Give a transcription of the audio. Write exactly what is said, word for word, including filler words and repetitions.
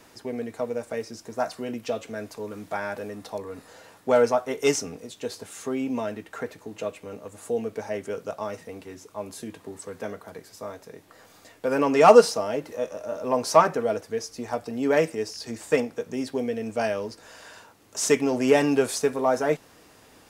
women who cover their faces because that's really judgmental and bad and intolerant. Whereas like, it isn't. It's just a free-minded critical judgment of a form of behaviour that I think is unsuitable for a democratic society. But then on the other side, uh, alongside the relativists, you have the new atheists who think that these women in veils signal the end of civilization.